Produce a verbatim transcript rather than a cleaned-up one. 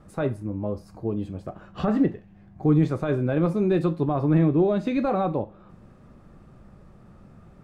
サイズのマウス購入しました。初めて購入したサイズになりますんで、ちょっとまあその辺を動画にしていけたらなと